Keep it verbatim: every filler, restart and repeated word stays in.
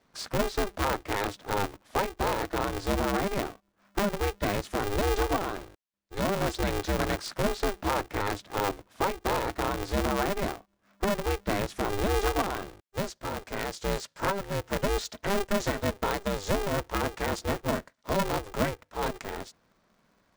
exclusive podcast of Fight Back on Zoomer Radio. On weekdays from noon to one. You're listening to an exclusive podcast of Fight Back on Zoomer Radio. On weekdays from noon to one. This podcast is proudly produced and presented by the Zoomer Podcast Network, home of great podcasts.